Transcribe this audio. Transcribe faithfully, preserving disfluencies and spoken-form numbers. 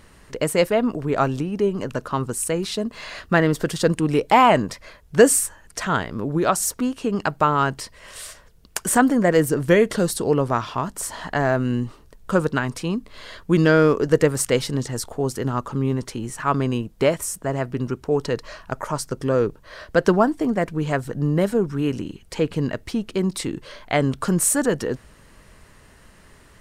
S A F M, we are leading the conversation. My name is Patricia Ntuli, and this time we are speaking about something that is very close to all of our hearts, um, COVID nineteen. We know the devastation it has caused in our communities, how many deaths that have been reported across the globe. But the one thing that we have never really taken a peek into and considered